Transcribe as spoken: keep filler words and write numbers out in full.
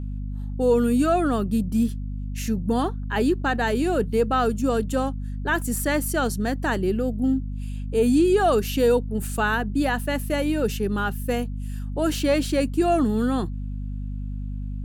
Oòrùn yóò ràn gidi, ṣùgbọ́n àyípadà yóò dé bá ojú ọjọ́ láti Celsius mẹ́tàlélógún. Èyí yóò ṣe okùnfà bí afẹ́fẹ́ yóò ṣe máa fẹ́. Ó ṣeé ṣe kí oòrùn ràn